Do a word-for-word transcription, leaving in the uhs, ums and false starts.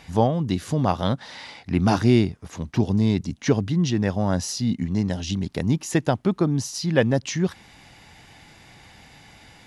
vent des fonds marins. Les marées font tourner des turbines, générant ainsi une énergie mécanique. C'est un peu comme si la nature